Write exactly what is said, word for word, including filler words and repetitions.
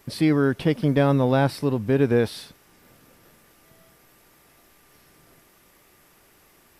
See, we're taking down the last little bit of this.